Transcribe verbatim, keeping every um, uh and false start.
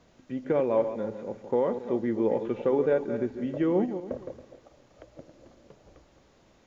speaker loudness, of course, so we will also show that in this video.